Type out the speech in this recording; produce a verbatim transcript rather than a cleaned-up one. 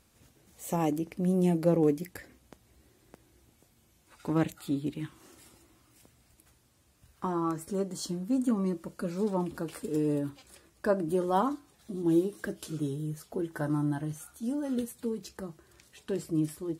садик, мини-огородик в квартире. А в следующем видео я покажу вам, как, э, как дела у моей котлеи. Сколько она нарастила листочков, что с ней случилось.